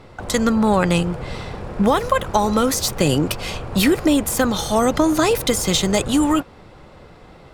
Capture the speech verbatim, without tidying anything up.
in the morning, one would almost think you'd made some horrible life decision that you were